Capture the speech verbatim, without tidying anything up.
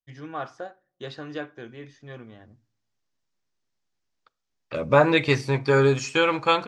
gücüm varsa yaşanacaktır diye düşünüyorum yani. Ya ben de kesinlikle öyle düşünüyorum kanka.